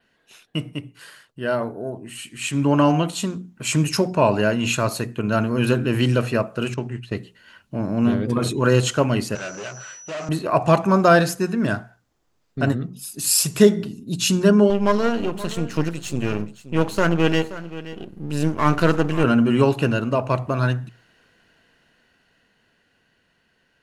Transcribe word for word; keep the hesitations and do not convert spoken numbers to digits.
Ya o ş- şimdi onu almak için şimdi çok pahalı ya inşaat sektöründe. Yani özellikle villa fiyatları çok yüksek. O- Onu Evet, orası, evet. oraya çıkamayız herhalde ya. Ya biz apartman dairesi dedim ya. Hı Hani hı. s- site içinde mi olmalı yoksa şimdi çocuk için diyorum. Yoksa hani böyle bizim Ankara'da biliyorsun hani böyle yol kenarında apartman hani